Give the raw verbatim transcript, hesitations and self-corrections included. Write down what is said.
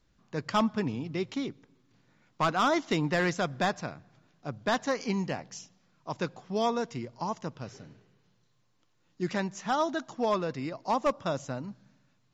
the company they keep. But I think there is a better, a better index of the quality of the person. You can tell the quality of a person